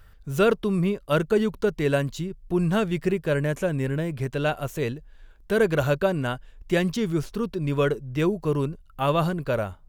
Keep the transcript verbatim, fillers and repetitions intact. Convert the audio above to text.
जर तुम्ही अर्कयुक्त तेलांची पुन्हा विक्री करण्याचा निर्णय घेतला असेल, तर ग्राहकांना त्यांची विस्तृत निवड देऊ करून आवाहन करा.